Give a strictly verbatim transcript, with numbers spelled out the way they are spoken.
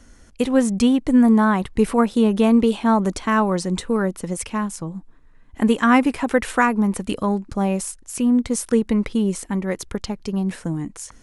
It was deep in the night before he again beheld the towers and turrets of his castle, and the ivy-covered fragments of the old place seemed to sleep in peace under its protecting influence.